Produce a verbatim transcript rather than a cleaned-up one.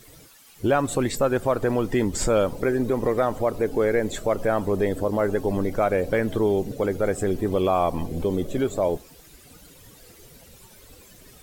Le-am solicitat de foarte mult timp să prezinte un program foarte coerent și foarte amplu de informare și de comunicare pentru colectare selectivă la domiciliu sau